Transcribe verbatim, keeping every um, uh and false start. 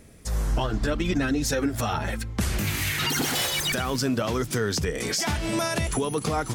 On W ninety-seven point five. one thousand dollars Thursdays. twelve o'clock